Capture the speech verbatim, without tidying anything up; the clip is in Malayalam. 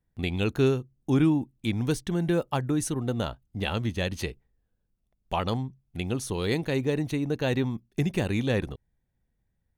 നിങ്ങൾക്ക് ഒരു ഇൻവെസ്റ്റ്മെന്റ് അഡ്വൈസർ ഉണ്ടെന്നാ ഞാൻ വിചാരിച്ചെ. പണം നിങ്ങൾ സ്വയം കൈകാര്യം ചെയ്യുന്ന കാര്യം എനിക്കറിയില്ലായിരുന്നു.